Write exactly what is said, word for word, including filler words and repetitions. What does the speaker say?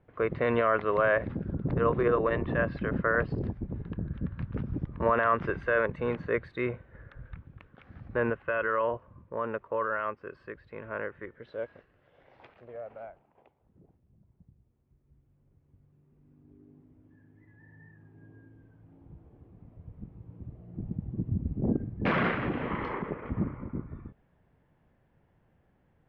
Like ten yards away. It'll be the Winchester first. One ounce at seventeen sixty. Then the Federal, one and a quarter ounce at sixteen hundred feet per second. I'll be right back.